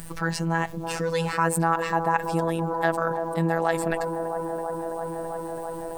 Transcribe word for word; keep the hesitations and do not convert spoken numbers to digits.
a person that truly has not had that feeling ever in their life when it comes